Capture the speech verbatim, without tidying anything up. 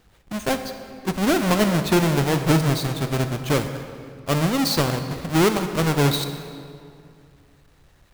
In fact, if you don't mind me turning the whole business into a bit of a joke, on the inside, you're like one of those